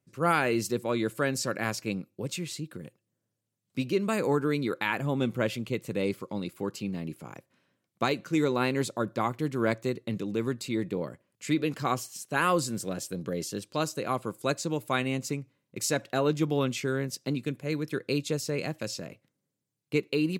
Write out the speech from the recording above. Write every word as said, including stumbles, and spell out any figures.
surprised if all your friends start asking, what's your secret? Begin by ordering your at-home impression kit today for only fourteen ninety-five. Byte Clear aligners are doctor-directed and delivered to your door. Treatment costs thousands less than braces, plus they offer flexible financing, accept eligible insurance, and you can pay with your H S A F S A. Get eighty